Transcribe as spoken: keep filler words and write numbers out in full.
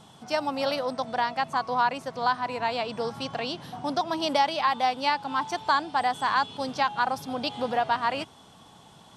memilih untuk berangkat satu hari setelah Hari Raya Idul Fitri untuk menghindari adanya kemacetan pada saat puncak arus mudik beberapa hari